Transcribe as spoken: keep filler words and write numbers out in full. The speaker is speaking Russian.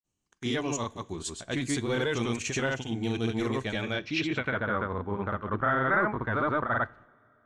И я много успокоился. А ведь говорят, что вчерашние дневные тренировки, она чисто программа, показав